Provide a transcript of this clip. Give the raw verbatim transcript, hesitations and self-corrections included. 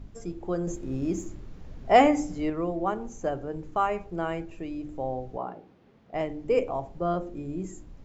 sequence is S zero one seven five nine three four Y and date of birth is